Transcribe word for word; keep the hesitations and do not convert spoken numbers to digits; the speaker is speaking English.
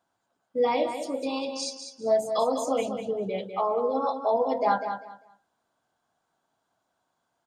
Live footage was also included, although overdubbed.